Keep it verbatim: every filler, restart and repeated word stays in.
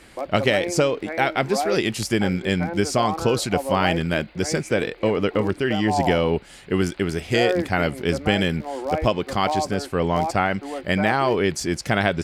Okay, so I, I'm just really interested in, in this song "Closer to Fine," in that the sense that it, over over thirty years ago, it was it was a hit and kind of has been in the public consciousness for a long time, and now it's it's kind of had the